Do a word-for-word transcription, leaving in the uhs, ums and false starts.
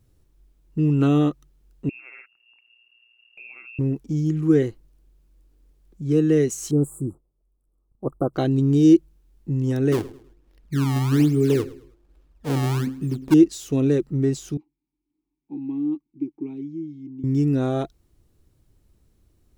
Huna, nuilue, yele siansi, otakaninge niale, nininuyole, like suanle mesu, oma bekulayi ninginga.